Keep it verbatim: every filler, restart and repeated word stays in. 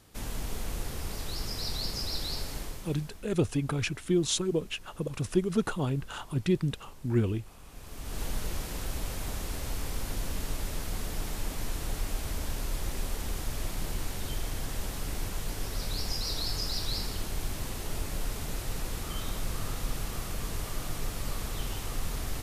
I didn't ever think I should feel so much about a thing of the kind. I didn't, really.